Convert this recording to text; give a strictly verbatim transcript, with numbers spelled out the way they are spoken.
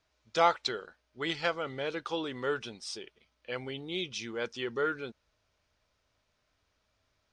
Doctor, we have a medical emergency, and we need you at the emergency.